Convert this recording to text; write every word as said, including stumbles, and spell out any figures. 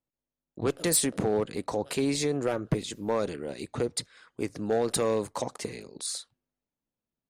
Witnesses report a Caucasian rampage murderer equipped with Molotov cocktails.